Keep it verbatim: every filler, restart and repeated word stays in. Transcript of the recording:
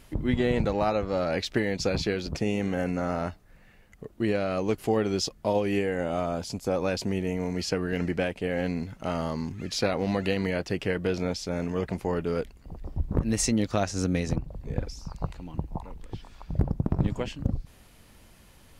We gained a lot of uh, experience last year as a team, and uh, we uh, look forward to this all year uh, since that last meeting when we said we were going to be back here. And um, we just got one more game. We got to take care of business, and we're looking forward to it. And the senior class is amazing. Yes. Come on. No question. New question?